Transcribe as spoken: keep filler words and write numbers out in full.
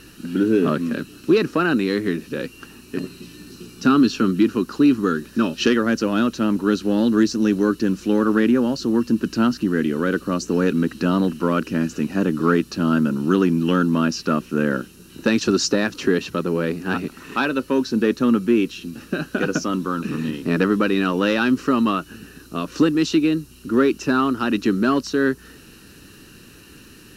Okay. We had fun on the air here today. Tom is from beautiful Cleveburg. No. Shaker Heights, Ohio. Tom Griswold recently worked in Florida radio, also worked in Petoskey radio right across the way at McDonald Broadcasting. Had a great time and really learned my stuff there. Thanks for the staff, Trish, by the way. Hi, Hi to the folks in Daytona Beach. Get a sunburn from me. And everybody in L A. I'm from uh, uh, Flint, Michigan. Great town. Hi to Jim Meltzer.